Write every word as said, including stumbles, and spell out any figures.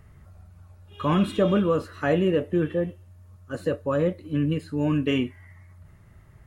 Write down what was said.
Constable was highly reputed as a poet in his own day.